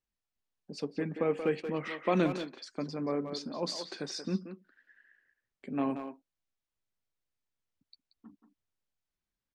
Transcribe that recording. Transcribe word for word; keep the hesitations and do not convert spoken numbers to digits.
Ist auf jeden Fall vielleicht mal spannend, das Ganze mal ein bisschen auszutesten. Genau.